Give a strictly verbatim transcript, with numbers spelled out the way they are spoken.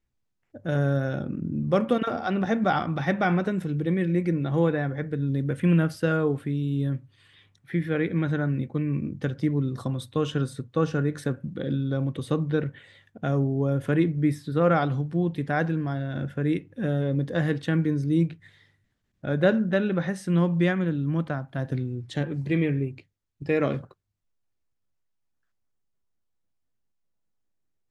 آه برضو انا انا بحب بحب عامه في البريمير ليج ان هو ده، يعني بحب ان يبقى فيه منافسه، وفي في فريق مثلا يكون ترتيبه ال خمستاشر ال ستاشر يكسب المتصدر، او فريق بيصارع على الهبوط يتعادل مع فريق آه، متأهل تشامبيونز ليج. ده ده اللي بحس ان هو بيعمل المتعة بتاعت التشا- البريمير ليج. انت ايه رأيك؟